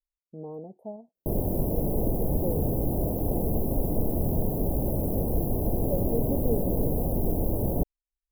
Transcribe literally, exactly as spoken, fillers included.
Monica Thank you for being here.